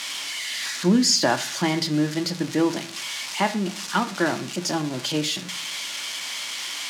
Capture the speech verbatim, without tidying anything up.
Blue Stuff planned to move into the building, having outgrown its own location.